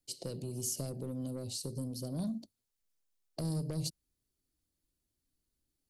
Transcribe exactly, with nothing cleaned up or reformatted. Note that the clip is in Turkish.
işte bilgisayar bölümüne başladığım zaman. Ee, baş...